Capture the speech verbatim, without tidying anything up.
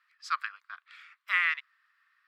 something like that. And